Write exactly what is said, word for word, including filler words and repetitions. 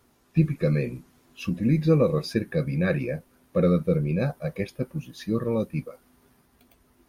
Típicament, s'utilitza la recerca binària per a determinar aquesta posició relativa.